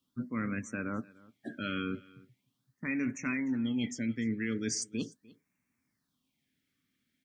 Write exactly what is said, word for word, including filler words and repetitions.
For my setup, uh, kind of trying to mimic something realistic.